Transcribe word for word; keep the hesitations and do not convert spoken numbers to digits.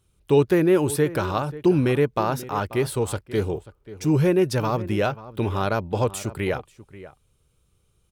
तोते ने उसे कहा तुम मेरे पास आके सो सकते हो। चूहे ने जवाब दिया तुम्हारा बहुत शुक्रिया।